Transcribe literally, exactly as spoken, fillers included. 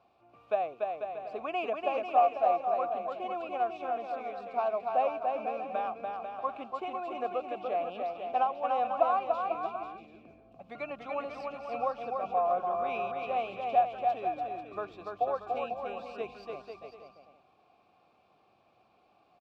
Faith. See, we need a faith about faith. We're continuing in our sermon series entitled Faith to Move Mountains. We're continuing in the book of James, and I want to invite you, if you're going to join us in worship tomorrow, to read James chapter two, verses fourteen through sixteen.